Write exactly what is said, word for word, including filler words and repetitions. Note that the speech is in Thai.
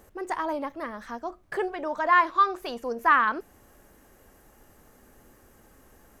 มันจะอะไรนักหนาคะก็ขึ้นไปดูก็ได้ห้องสี่ศูนย์สาม